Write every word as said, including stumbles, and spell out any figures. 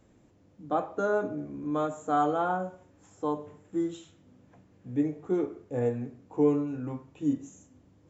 Butter Masala Saltish Beancurd and Kueh Lupis